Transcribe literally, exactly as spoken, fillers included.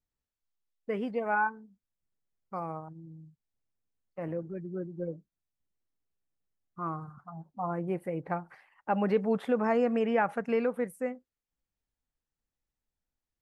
सही जवाब। हाँ। चलो, गुड गुड गुड। हाँ हाँ हाँ, ये सही था। अब मुझे पूछ लो भाई, अब मेरी आफत ले लो फिर से।